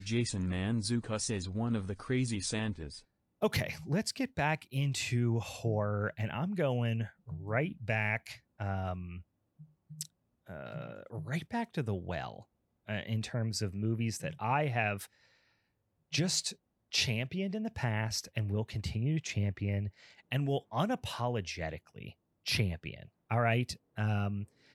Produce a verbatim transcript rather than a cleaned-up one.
Jason Mantzoukas says one of the crazy Santas. Okay, let's get back into horror, and I'm going right back, um, uh, right back to The Well uh, in terms of movies that I have just championed in the past and will continue to champion and will unapologetically champion. All right. Um,